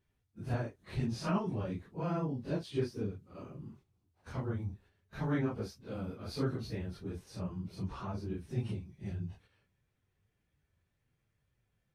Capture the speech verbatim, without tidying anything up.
that can sound like, well, that's just a um, covering covering up a, uh, a circumstance with some some positive thinking. And